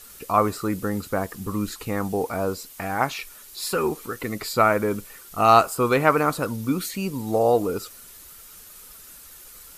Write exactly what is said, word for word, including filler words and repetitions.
Obviously brings back Bruce Campbell as Ash. So freaking excited. Uh, so they have announced that Lucy Lawless